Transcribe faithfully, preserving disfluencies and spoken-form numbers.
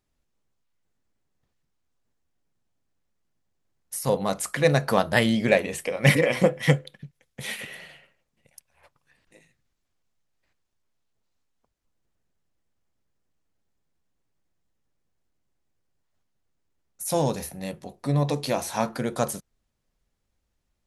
そう、まあ作れなくはないぐらいですけどね。そうですね。僕の時はサークル活動